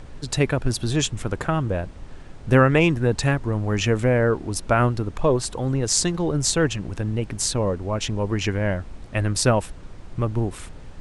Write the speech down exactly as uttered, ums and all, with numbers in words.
to take up his position for the combat. There remained in the taproom where Javert was bound to the post only a single insurgent with a naked sword watching over Javert and himself, Mabeuf.